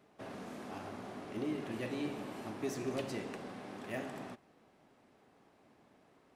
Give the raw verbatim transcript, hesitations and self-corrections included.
Ini terjadi hampir seluruh Aceh, ya.